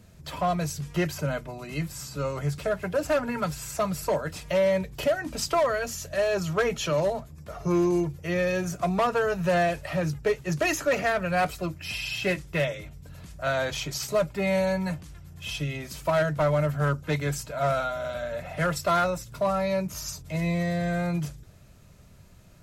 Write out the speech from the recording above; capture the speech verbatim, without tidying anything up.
Thomas Gibson, I believe, so his character does have a name of some sort. And Karen Pistorius as Rachel, who is a mother that has ba- is basically having an absolute shit day. Uh, she slept in, she's fired by one of her biggest uh, hairstylist clients, and